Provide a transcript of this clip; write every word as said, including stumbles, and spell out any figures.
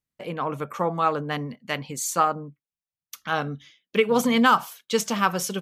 in Oliver Cromwell and then then his son. Um, but it wasn't enough just to have a sort of